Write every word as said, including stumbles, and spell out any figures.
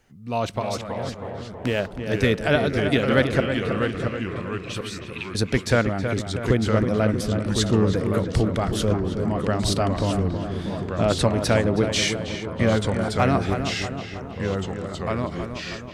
large part of it. Yeah, yeah, they did. Yeah, and, uh, you know, the red cup, yeah, the red cup, it was a big turnaround because the Quins went the length and, and scored it and got pulled back for the Mike Brown stamp on uh, Tommy Taylor, which, you know, and I,